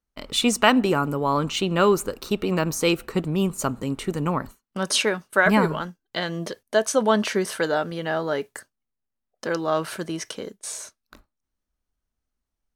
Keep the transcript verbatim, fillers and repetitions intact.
she's been beyond the wall, and she knows that keeping them safe could mean something to the North. That's true, for everyone. Yeah. And that's the one truth for them, you know, like, their love for these kids.